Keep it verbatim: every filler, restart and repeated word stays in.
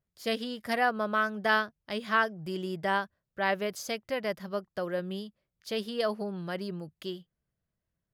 ꯆꯍꯤ ꯈꯔ ꯃꯃꯥꯡꯗ ꯑꯩꯍꯥꯛ ꯗꯤꯜꯂꯤꯗ ꯄ꯭ꯔꯥꯏꯚꯦꯠ ꯁꯦꯛꯇꯔꯗ ꯊꯕꯛ ꯇꯧꯔꯝꯃꯤ, ꯆꯍꯤ ꯑꯍꯨꯝ ꯃꯔꯤꯃꯨꯛꯀꯤ꯫